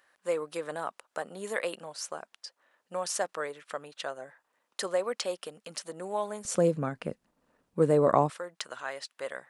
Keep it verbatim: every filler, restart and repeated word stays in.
They were given up, but neither ate nor slept, nor separated from each other, till they were taken into the New Orleans slave market, where they were offered to the highest bidder.